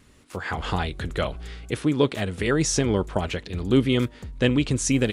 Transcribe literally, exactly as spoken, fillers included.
for how high it could go. If we look at a very similar project in Illuvium, then we can see that